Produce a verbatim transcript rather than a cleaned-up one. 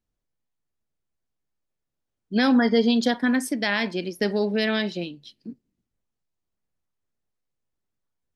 Não, mas a gente já tá na cidade, eles devolveram a gente.